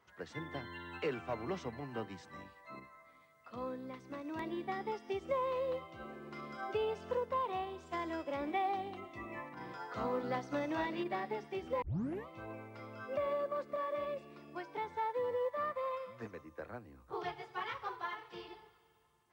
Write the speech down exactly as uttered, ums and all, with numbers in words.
Presenta El fabuloso mundo Disney. Con las manualidades Disney disfrutaréis a lo grande. Con las manualidades Disney demostraréis vuestras habilidades. De Mediterráneo. Juguetes para compartir.